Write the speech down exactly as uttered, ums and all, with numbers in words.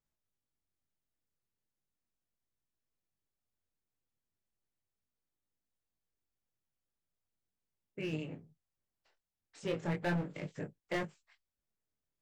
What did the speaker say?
Sí, sí, exactamente. Es,